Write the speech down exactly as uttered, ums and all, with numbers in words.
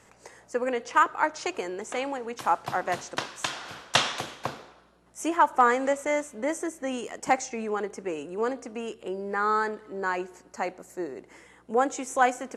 So we're going to chop our chicken the same way we chopped our vegetables. See how fine this is? This is the texture you want it to be. You want it to be a non-knife type of food. Once you slice it to